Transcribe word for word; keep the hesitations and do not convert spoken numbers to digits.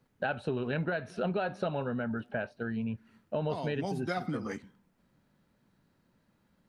Absolutely. I'm glad. I'm glad someone remembers Pastorini. Almost oh, made it. Most to the definitely.